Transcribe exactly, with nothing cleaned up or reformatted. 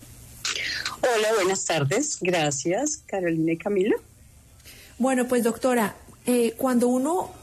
Hola, buenas tardes. Gracias, Carolina y Camilo. Bueno, pues doctora, eh, cuando uno